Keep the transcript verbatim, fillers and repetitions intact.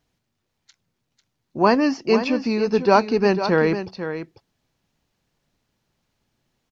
When is Interview the documentary